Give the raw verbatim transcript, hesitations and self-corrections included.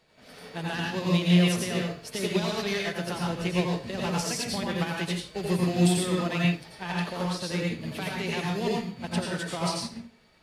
And that will mean they'll still stay well clear at the top of the table. They'll have a six-point advantage over those who are running at Cork today. In fact, they have won at Turner's Cross.